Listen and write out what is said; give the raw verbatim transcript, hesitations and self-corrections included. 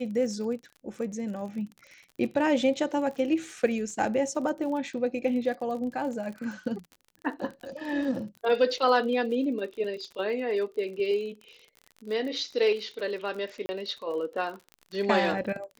dezoito ou foi dezenove. E pra gente já tava aquele frio, sabe? É só bater uma chuva aqui que a gente já coloca um casaco. Eu vou te falar, a minha mínima aqui na Espanha, eu peguei menos três para levar minha filha na escola, tá? De manhã. Caramba.